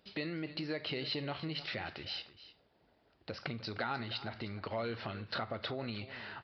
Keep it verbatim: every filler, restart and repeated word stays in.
Ich bin mit dieser Kirche noch nicht fertig. Das klingt so gar nicht nach dem Groll von Trapattoni